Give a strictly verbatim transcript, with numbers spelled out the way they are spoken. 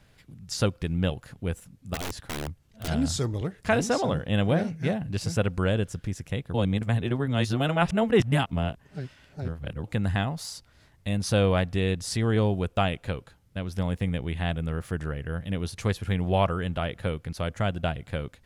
soaked in milk with the ice cream. Kind of uh, similar. Kind of similar, similar in a way. Yeah, yeah. yeah. Just yeah. instead of bread, it's a piece of cake. Well, I mean, if I had to organize nobody's not my work in the house. And so I did cereal with Diet Coke. That was the only thing that we had in the refrigerator. And it was a choice between water and Diet Coke. And so I tried the Diet Coke.